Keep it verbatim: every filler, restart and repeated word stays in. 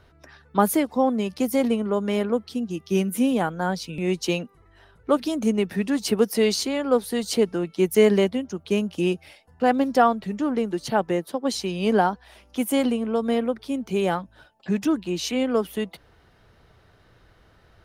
마세 콩니 게젤링 로메 롭킹기 겐진 양나 신유진 롭킹티니 퓨두 지부츠 신롭스 체도 게젤레든 두겐기 클레멘타운 둔두링도 차베 초고시인라 게젤링 로메 롭킹티양 퓨두기 신롭스